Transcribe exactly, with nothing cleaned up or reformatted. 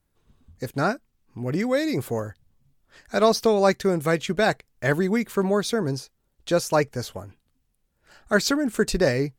If not, what are you waiting for? I'd also like to invite you back every week for more sermons, just like this one. Our sermon for today